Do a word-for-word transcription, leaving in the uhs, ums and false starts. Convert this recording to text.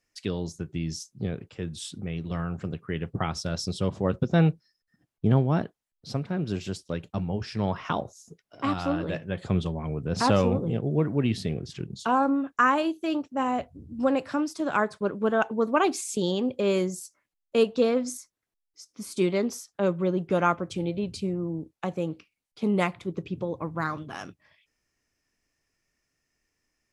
skills that these, you know, the kids may learn from the creative process and so forth. But then, you know what? Sometimes there's just like emotional health uh, that, that comes along with this. Absolutely. So, you know, what, what are you seeing with students? Um, I think that when it comes to the arts, what, what, uh, with what I've seen is it gives the students a really good opportunity to, I think, connect with the people around them.